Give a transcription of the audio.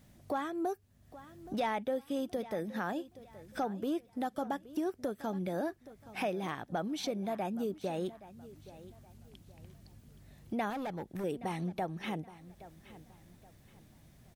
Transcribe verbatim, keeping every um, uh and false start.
quá mức. Và đôi khi tôi tự hỏi, không biết nó có bắt chước tôi không nữa, hay là bẩm sinh nó đã như vậy. Nó là một người bạn đồng hành.